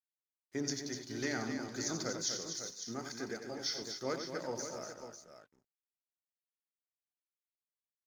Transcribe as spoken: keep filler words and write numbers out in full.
Hinsichtlich Lärm- und Gesundheitsschutz machte der Ausschuss deutliche Aussagen.